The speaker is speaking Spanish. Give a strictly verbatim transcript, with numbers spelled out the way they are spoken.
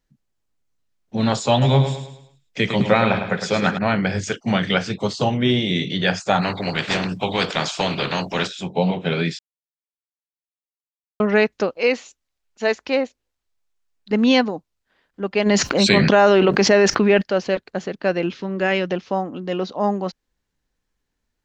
unos hongos que controlan a las personas, ¿no? En vez de ser como el clásico zombie y, y ya está, ¿no? Como que tiene un poco de trasfondo, ¿no? Por eso supongo que lo dice. Correcto. Es, ¿sabes qué? Es de miedo lo que han es- Sí, encontrado y lo que se ha descubierto acer- acerca del fungi o del fon- de los hongos.